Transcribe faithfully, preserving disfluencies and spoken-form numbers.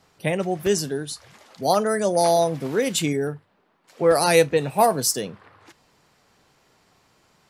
cannibal visitors wandering along the ridge here where I have been harvesting.